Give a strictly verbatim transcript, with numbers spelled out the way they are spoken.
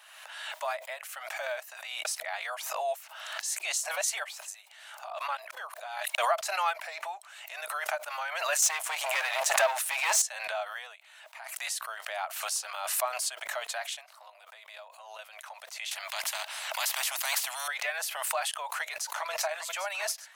By Ed from Perth, the sky earth of Skisnavasirthi. We're up to nine people in the group at the moment. Let's see if we can get it into double figures and uh, really pack this group out for some uh, fun Supercoach action along the B B L eleven competition. But uh, my special thanks to Rory Dennis from Flash Score Cricket's commentators joining us.